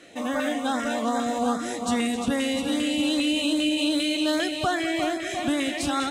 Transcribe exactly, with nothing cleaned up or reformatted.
जिब्रील पर बिछा